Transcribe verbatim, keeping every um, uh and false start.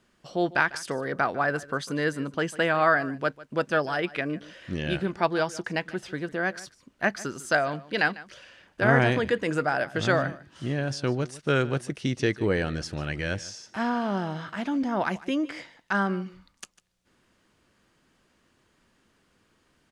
whole backstory about why this person is and the place they are and what, what they're like. And yeah. you can probably also connect with three of their ex exes. So, you know, there All are right. definitely good things about it for All sure. Right. Yeah. So what's the, what's the key takeaway on this one, I guess? Uh, I don't know. I think, um,